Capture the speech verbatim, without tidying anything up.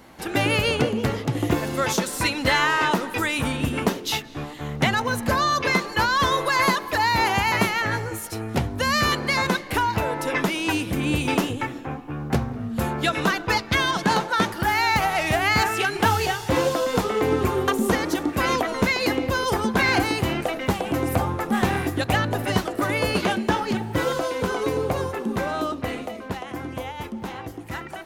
To me, at first you seemed out of reach, and I was going nowhere fast. Then it occurred to me, you might be out of my class. You know you, I said you fooled me, you fooled me. You got me feeling free. You know you fooled me, yeah, yeah.